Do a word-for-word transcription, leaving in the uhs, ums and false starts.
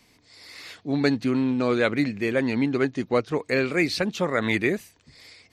Un veintiuno de abril del año mil novecientos noventa y cuatro, el rey Sancho Ramírez